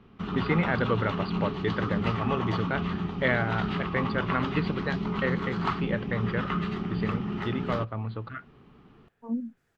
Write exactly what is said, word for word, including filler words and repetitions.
Di sini ada beberapa spot, jadi tergantung kamu lebih suka eh, adventure, namanya disebutnya A V Adventure di sini. Jadi kalau kamu suka